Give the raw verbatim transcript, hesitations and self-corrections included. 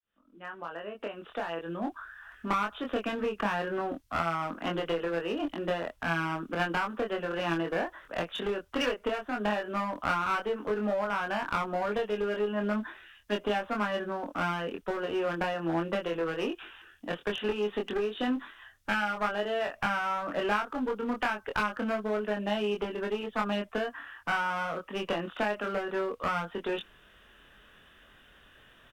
ഞാൻ വളരെ ടെൻസ്ഡ് ആയിരുന്നു. മാർച്ച് സെക്കൻഡ് വീക്ക് ആയിരുന്നു എന്റെ ഡെലിവറി. എന്റെ രണ്ടാമത്തെ ഡെലിവറിയാണിത്. ആക്ച്വലി ഒത്തിരി വ്യത്യാസം ഉണ്ടായിരുന്നു. ആദ്യം ഒരു മോളാണ്. ആ മോളുടെ ഡെലിവറിയിൽ നിന്നും വ്യത്യാസമായിരുന്നു ഇപ്പോൾ ഈ ഉണ്ടായ മോന്റെ ഡെലിവറി. എസ്പെഷ്യലി ഈ സിറ്റുവേഷൻ വളരെ എല്ലാവർക്കും ബുദ്ധിമുട്ടാക്കി ആക്കുന്നത് പോലെ തന്നെ ഈ ഡെലിവറി സമയത്ത് ഒത്തിരി ടെൻസ്ഡ് ആയിട്ടുള്ള ഒരു സിറ്റുവേഷൻ